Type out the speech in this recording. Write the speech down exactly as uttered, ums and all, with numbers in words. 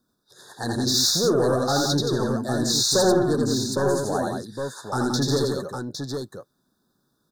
And he swore unto him and sold him his birthright unto Jacob. Unto Jacob.